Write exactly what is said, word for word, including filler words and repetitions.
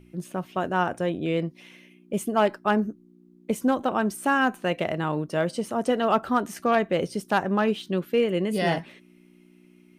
and stuff like that, don't you? And it's like I'm it's not that I'm sad they're getting older. It's just, I don't know, I can't describe it. It's just that emotional feeling, isn't yeah. it?